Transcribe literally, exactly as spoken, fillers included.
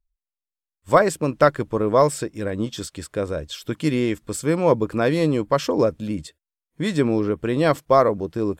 Вайсман так и порывался иронически сказать, что Киреев по своему обыкновению пошел отлить, видимо, уже приняв пару бутылок